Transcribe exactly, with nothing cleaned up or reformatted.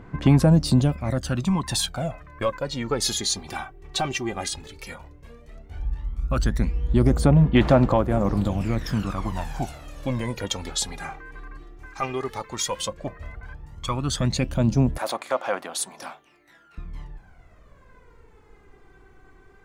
빙산을 진작 알아차리지 못했을까요? 몇 가지 이유가 있을 수 있습니다. 잠시 후에 말씀드릴게요. 어쨌든 여객선은 일단 거대한 얼음 덩어리와 충돌하고 난 후 운명이 결정되었습니다. 항로를 바꿀 수 없었고 적어도 선체 칸 중 다섯 개가 파열되었습니다.